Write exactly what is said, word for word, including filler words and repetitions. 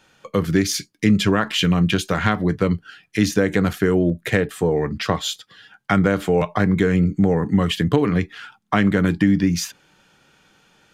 of this interaction I'm just to have with them is they're going to feel cared for and trust. And therefore, I'm going more, most importantly, I'm going to do these